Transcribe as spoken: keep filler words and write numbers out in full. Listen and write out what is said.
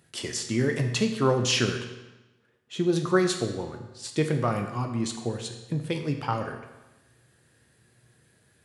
Kiss, dear, and take your old shirt. She was a graceful woman, stiffened by an obvious corset and faintly powdered.